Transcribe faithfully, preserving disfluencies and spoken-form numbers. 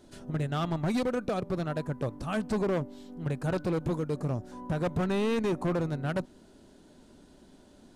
உம்முடைய நாமம் மையப்படட்டும், அற்புதம் நடக்கட்டும். தாழ்த்துகிறோம், உம்முடைய கரத்தில் ஒப்பு கொடுக்கிறோம். தகப்பனே, நீர் கூட இருந்த நட